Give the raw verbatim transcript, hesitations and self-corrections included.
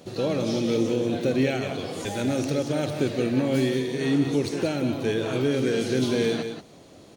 Il mondo del volontariato e da un'altra parte per noi è importante avere delle